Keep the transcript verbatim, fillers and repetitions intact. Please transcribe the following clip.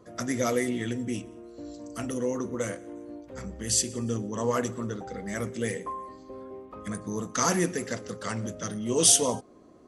அதிகாலையில் எழும்பி ஆண்டவரோடு கூட நான் பேசிக்கொண்டு உறவாடி கொண்டிருக்கிற நேரத்திலே எனக்கு ஒரு காரியத்தை கர்த்தர் காண்பித்தார். யோசுவா